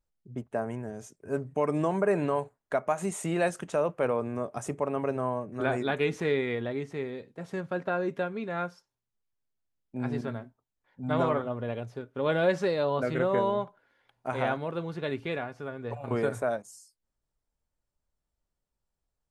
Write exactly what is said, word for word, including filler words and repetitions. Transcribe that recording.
Vitaminas. Eh, por nombre no. Capaz y sí la he escuchado, pero no, así por nombre no, no La, le... la que dice, la que dice, te hacen falta vitaminas. Así Mm, suena. No me acuerdo el no, nombre de la canción. Pero bueno, ese, o no si creo que no. no, eh, Ajá. Amor de música ligera, ese también debes Uy, conocer. esa es.